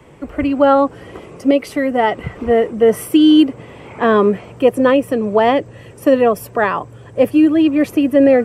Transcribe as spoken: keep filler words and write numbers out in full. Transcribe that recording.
pretty well to make sure that the, the seed um, gets nice and wet so that it'll sprout. If you leave your seeds in there